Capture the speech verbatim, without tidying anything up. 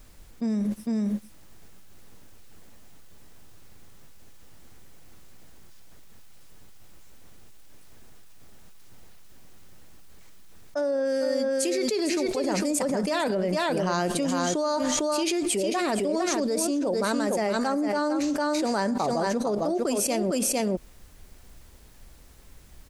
嗯嗯呃，其实这个是我想分享的第二个问题哈，就是说，其实绝大多数的新手妈妈在刚刚刚生完宝宝之后，都会陷入会陷入。